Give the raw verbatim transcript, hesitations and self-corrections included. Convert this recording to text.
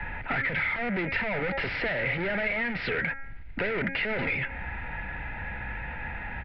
I could hardly tell what to say, yet I answered. They would kill me.